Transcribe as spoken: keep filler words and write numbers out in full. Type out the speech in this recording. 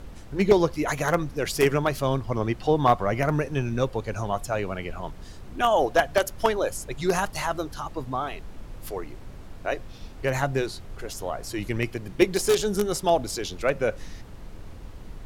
Let me go look. The, I got them. They're saved on my phone. Hold on. Let me pull them up. Or I got them written in a notebook at home. I'll tell you when I get home. No, that that's pointless. Like, you have to have them top of mind for you, right? You got to have those crystallized so you can make the big decisions and the small decisions, right? The